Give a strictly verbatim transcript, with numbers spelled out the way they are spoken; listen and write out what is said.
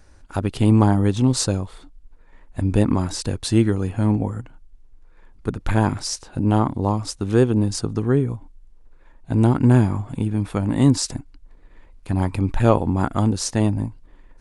I became my original self and bent my steps eagerly homeward. But the past had not lost the vividness of the real, and not now, even for an instant, can I compel my understanding